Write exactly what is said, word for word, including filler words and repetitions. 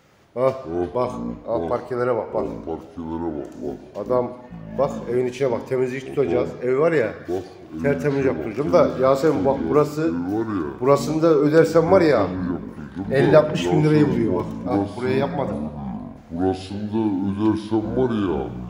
Ah, bak, al parkelere bak, bak. Parkelere bak, bak. Adam, bak evin içine bak, temizlik tutacağız. Ev var ya, bak, tertemiz yaptıracağım da Yasemin bak burası, burasını da ödersen var ya, elli altmış bin lirayı buluyor bak. Al, buraya yapmadım. Burasını da ödersen var ya,